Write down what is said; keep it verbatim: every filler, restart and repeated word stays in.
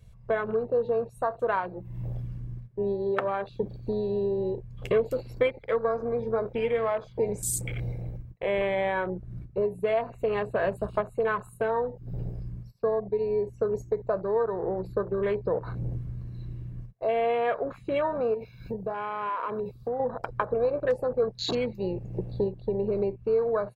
para muita gente saturado. E eu acho que... Eu sou suspeita, eu gosto muito de vampiro, eu acho que eles é, exercem essa, essa fascinação sobre, sobre o espectador ou, ou sobre o leitor. É, o filme da Amirpour, a primeira impressão que eu tive, que, que me remeteu a